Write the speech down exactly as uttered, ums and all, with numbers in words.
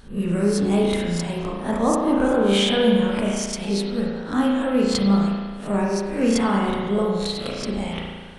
We rose late from table, and whilst my brother was showing our guest to his room, I hurried to mine, for I was very tired and longed to get to bed.